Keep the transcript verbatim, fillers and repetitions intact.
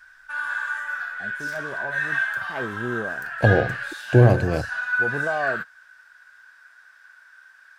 感觉应该就是奥兰多太热了。哦，多少度呀？我不知道。